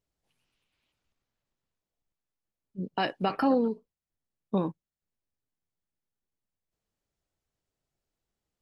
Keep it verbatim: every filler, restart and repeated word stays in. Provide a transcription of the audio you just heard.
아, 마카오, 어,